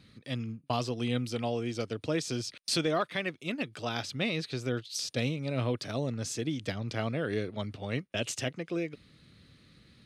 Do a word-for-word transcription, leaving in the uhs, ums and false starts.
and mausoleums and all of these other places. So they are kind of in a glass maze because they're staying in a hotel in the city downtown area at one point. That's technically a